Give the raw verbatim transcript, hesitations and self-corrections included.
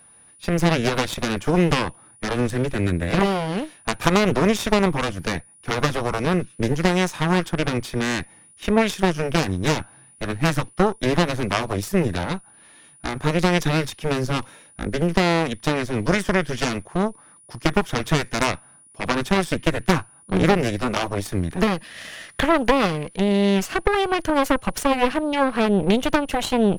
심사를 이어갈 시간이 조금 더 열어준 셈이 됐는데요. 네. 아, 다만 논의 시간은 벌어주되 결과적으로는 민주당의 사월 처리 방침에 힘을 실어준 게 아니냐 이런 해석도 일각에서 나오고 있습니다. 아, 박 의장의 장을 지키면서 아, 민주당 입장에서는 무리수를 두지 않고 국회법 절차에 따라 법안을 처할 수 있게 됐다. 뭐 이런 얘기도 나오고 있습니다. 네. 그런데 이 사보임을 통해서 법사위에 합류한 민주당 출신